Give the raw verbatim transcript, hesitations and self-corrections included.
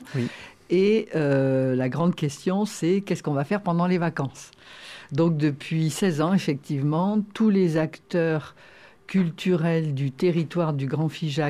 Oui. Et euh, la grande question, c'est qu'est-ce qu'on va faire pendant les vacances ? Donc depuis seize ans, effectivement, tous les acteurs culturels du territoire du Grand Figeac